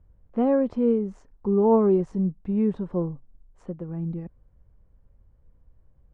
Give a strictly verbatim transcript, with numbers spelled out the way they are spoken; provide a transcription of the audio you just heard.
"There it is, glorious and beautiful," said the Reindeer.